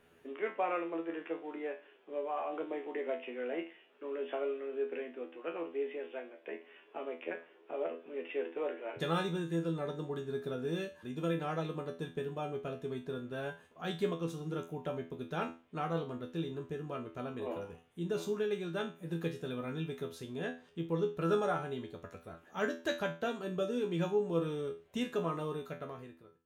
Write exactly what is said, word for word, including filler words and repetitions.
கீழ் பாராளுமன்றத்தில் இருக்கக்கூடிய அங்கம் வைக்கக்கூடிய கட்சிகளை சகல பிரதிநிதித்துவத்துடன் ஒரு தேசிய அரசாங்கத்தை அமைக்க அவர் முயற்சி எடுத்து வருகிறார். ஜனாதிபதி தேர்தல் நடந்து முடிந்திருக்கிறது. இதுவரை நாடாளுமன்றத்தில் பெரும்பான்மை பலத்தை வைத்திருந்த ஐக்கிய மக்கள் சுதந்திர கூட்டமைப்புக்கு தான் நாடாளுமன்றத்தில் இன்னும் பெரும்பான்மை பலம் இருக்கிறது. இந்த சூழ்நிலையில் தான் எதிர்க்கட்சி தலைவர் ரணில் விக்ரமசிங்கே இப்பொழுது பிரதமராக நியமிக்கப்பட்டிருக்கிறார். அடுத்த கட்டம் என்பது மிகவும் ஒரு தீர்க்கமான ஒரு கட்டமாக இருக்கிறது.